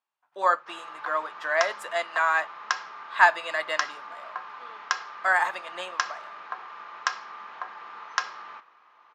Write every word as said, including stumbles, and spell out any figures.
or being the girl with dreads and not having an identity of my own. Or having a name of my own.